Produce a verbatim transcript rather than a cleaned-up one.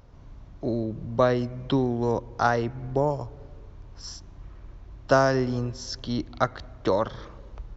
убайдулло ajabo сталинский актер